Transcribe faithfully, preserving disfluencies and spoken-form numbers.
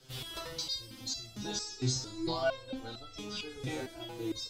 So you can see this is the line that we're looking through here, and these